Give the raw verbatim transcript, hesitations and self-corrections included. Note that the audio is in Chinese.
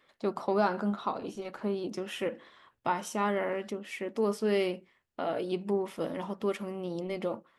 就口感更好一些，可以就是把虾仁儿就是剁碎呃一部分，然后剁成泥那种，